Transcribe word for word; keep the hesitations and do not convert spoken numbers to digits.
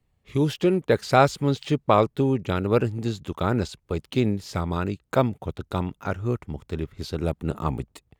ہیوسٹن، ٹیکساسس منٛز چھِ پالتو جانورن ہٕنٛدِس دُکانس پٔتۍ کِنۍ سامانٕکۍ کم کھۄتہٕ کم ارہأٹھ مُختٔلِف حِصہٕ لبنہٕ آمٕتۍ۔